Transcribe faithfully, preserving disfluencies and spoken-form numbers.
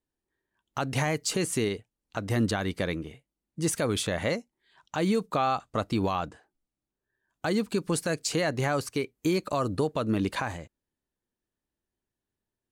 अध्याय छह से अध्ययन जारी करेंगे, जिसका विषय है अय्यूब का प्रतिवाद। अय्यूब की पुस्तक छह अध्याय उसके एक और दो पद में लिखा है,